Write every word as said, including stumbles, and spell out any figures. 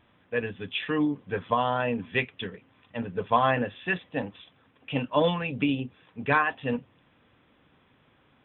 that is the true divine victory. And the divine assistance can only be gotten